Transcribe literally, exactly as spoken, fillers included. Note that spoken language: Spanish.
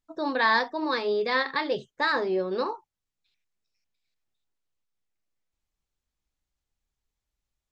acostumbrada como a ir a- al estadio, ¿no?